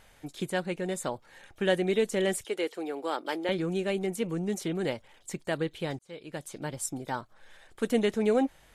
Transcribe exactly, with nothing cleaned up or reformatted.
기자회견에서 블라디미르 젤렌스키 대통령과 만날 용의가 있는지 묻는 질문에 즉답을 피한 채 이같이 말했습니다. 푸틴 대통령은